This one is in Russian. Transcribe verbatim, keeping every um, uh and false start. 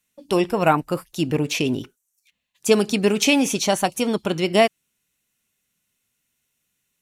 только в рамках киберучений. Тема киберучений сейчас активно продвигает